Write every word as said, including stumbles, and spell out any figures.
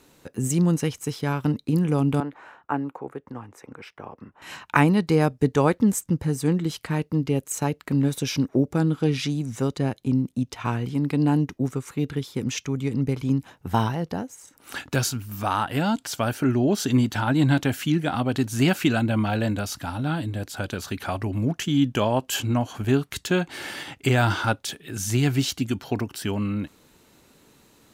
siebenundsechzig Jahren in London an Covid neunzehn gestorben. Eine der bedeutendsten Persönlichkeiten der zeitgenössischen Opernregie wird er in Italien genannt. Uwe Friedrich hier im Studio in Berlin. War er das? Das war er, zweifellos. In Italien hat er viel gearbeitet, sehr viel an der Mailänder Scala, in der Zeit, als Riccardo Muti dort noch wirkte. Er hat sehr wichtige Produktionen